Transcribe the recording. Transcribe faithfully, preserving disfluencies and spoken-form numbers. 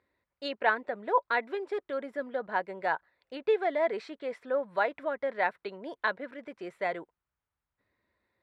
ఈ ప్రాంతంలో అడ్వెంచర్ టూరిజంలో భాగంగా ఇటీవల రిషికేశ్లో వైట్ వాటర్ రాఫ్టింగ్ని అభివృద్ధి చేశారు.